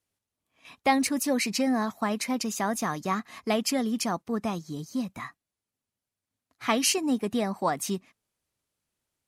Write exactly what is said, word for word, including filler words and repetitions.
当初就是珍儿怀揣着小脚丫来这里找布袋爷爷的。还是那个店伙计，